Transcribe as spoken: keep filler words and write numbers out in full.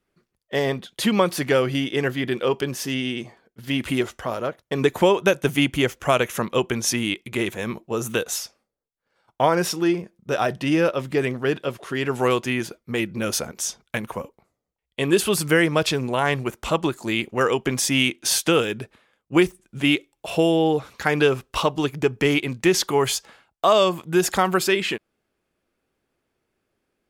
And two months ago, he interviewed an OpenSea V P of product. And the quote that the V P of product from OpenSea gave him was this: "Honestly, the idea of getting rid of creative royalties made no sense," end quote. And this was very much in line with publicly where OpenSea stood with the whole kind of public debate and discourse of this conversation.